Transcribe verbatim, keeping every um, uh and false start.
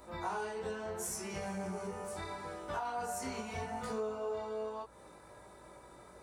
I don't see it, I see it go.